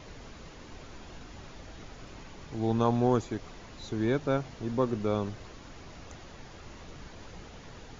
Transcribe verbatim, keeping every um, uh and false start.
луномосик света и богдан.